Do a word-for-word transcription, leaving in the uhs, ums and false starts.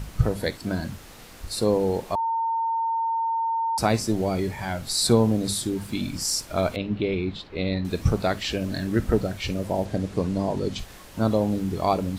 perfect man. So uh, precisely why you have so many Sufis uh, engaged in the production and reproduction of alchemical knowledge, not only in the Ottoman